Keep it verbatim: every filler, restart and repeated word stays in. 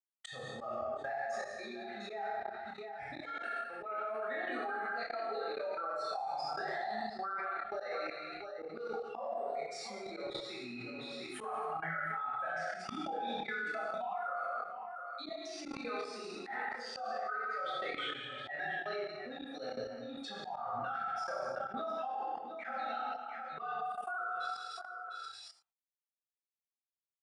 to love. That's it. Yeah, yeah. But what we're going to do, we're going to play a little girl songs. Then we're going to play, play Little Hope Studio C from Americana Fest. You will be here tomorrow in Studio C at the Summit Radio Station, and then play in Cleveland tomorrow night. So Little Hope coming up. But first,